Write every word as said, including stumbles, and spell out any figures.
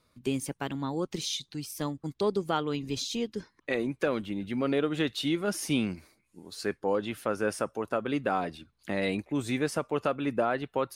para uma outra instituição com todo o valor investido? É, então, Dini, de maneira objetiva, sim. Você pode fazer essa portabilidade. É, inclusive, essa portabilidade pode